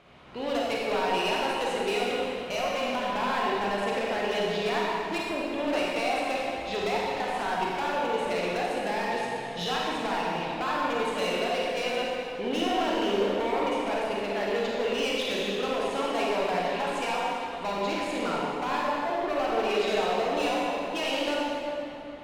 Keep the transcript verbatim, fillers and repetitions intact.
Agricultura, Pecuária e Abastecimento, Helder Barbalho para a Secretaria de Aquicultura e Pesca, Gilberto Kassab para o Ministério das Cidades, Jacques Wagner para o Ministério da Defesa, Nilma Lino Gomes para a Secretaria de Políticas de Promoção da Igualdade Racial, Valdir Simão para a Controladoria Geral da União e ainda